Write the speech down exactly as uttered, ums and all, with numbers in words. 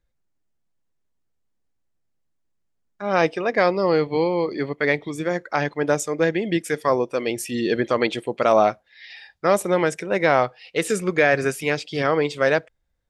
Ah, que legal. Não, eu vou, eu vou pegar inclusive a, a recomendação do Airbnb que você falou também, se eventualmente eu for pra lá. Nossa, não, mas que legal. Esses lugares, assim, acho que realmente vale a pena.